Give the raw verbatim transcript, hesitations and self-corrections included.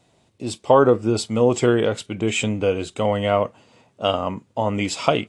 is part of this military expedition that is going out um, on these hikes.